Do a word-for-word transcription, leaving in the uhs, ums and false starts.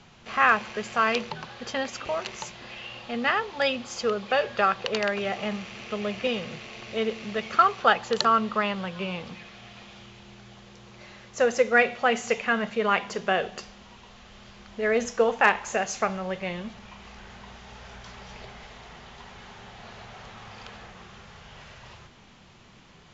path beside the tennis courts, and that leads to a boat dock area and the lagoon. It, the complex is on Grand Lagoon. So it's a great place to come if you like to boat. There is Gulf access from the lagoon.